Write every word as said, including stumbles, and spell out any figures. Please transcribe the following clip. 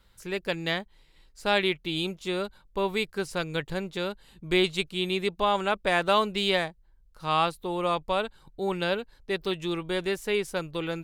फैसले कन्नै साढ़ी टीमा च भविक्ख संगठन च बेजकीनी दी भावना पैदा होंदी ऐ, खास तौरा पर हुनर ते तजुर्बे दे स्हेई संतुलन दे बिच्च।